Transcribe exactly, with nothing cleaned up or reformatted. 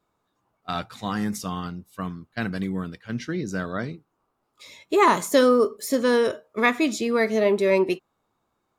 uh, clients on from kind of anywhere in the country. Is that right? Yeah. So, so the refugee work that I'm doing,